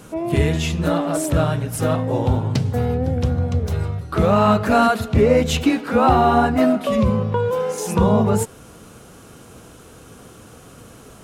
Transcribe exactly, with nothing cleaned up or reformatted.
Вечно останется он, как от печки каменки снова